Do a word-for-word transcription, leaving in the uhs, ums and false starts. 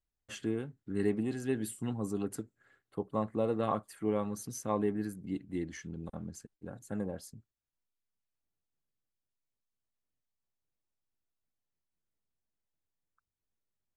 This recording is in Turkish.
başlığı verebiliriz ve bir sunum hazırlatıp toplantılarda daha aktif rol almasını sağlayabiliriz diye, diye düşündüm ben mesela. Sen ne dersin?